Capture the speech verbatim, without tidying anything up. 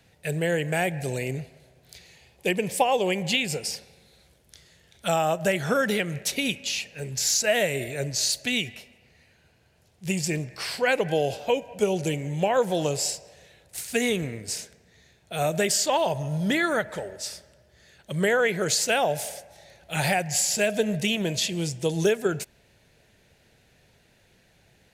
and Mary Magdalene, they've been following Jesus. Uh, they heard him teach and say and speak these incredible, hope-building, marvelous things. Uh, they saw miracles. Uh, Mary herself uh, had seven demons. She was delivered